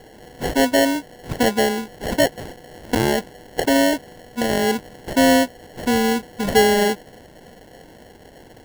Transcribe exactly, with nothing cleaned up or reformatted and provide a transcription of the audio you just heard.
seven, seven, six, five, four, nine, two, two, zero.